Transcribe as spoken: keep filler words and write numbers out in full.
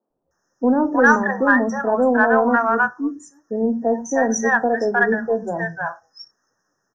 Un altra imatge mostrava una dona tutsi fent un fetge amb tres paracaigudistes verds.